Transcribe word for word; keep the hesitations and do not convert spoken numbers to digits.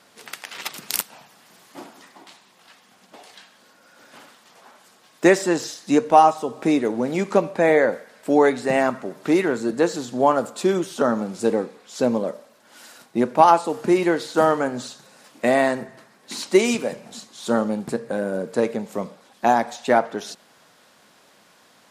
This is the Apostle Peter. When you compare, for example, Peter's, this is one of two sermons that are similar. The Apostle Peter's sermons and Stephen's sermon t- uh, taken from Acts chapter six.